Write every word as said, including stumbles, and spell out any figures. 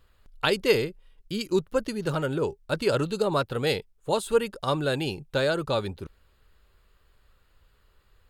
అయితే, ఈ ఉత్పత్తి విధానంలో అతి అరుదుగా మాత్రమే ఫాస్ఫరిక్ ఆమ్లాని తయారు కావింతురు.